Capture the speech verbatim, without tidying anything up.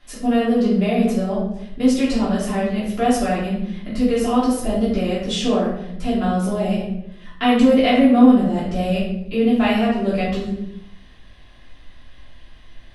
So when I lived in Marysville, Mister Thomas hired an express wagon and took us all to spend the day at the shore, ten miles away. I enjoyed every moment of that day, even if I had to look after